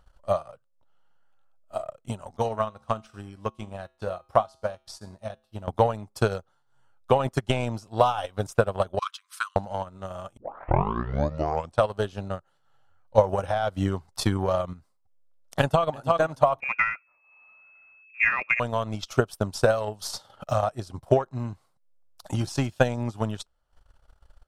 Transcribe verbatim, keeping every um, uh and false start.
uh, uh, you know, go around the country looking at uh, prospects and at, you know, going to going to games live instead of like watching film on uh, or on television or or what have you, to um, and talk about talk, them talking going on these trips themselves uh, is important. You see things when you're